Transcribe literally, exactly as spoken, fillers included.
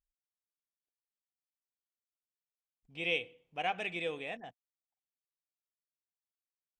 गिरे, बराबर गिरे हो गया ना।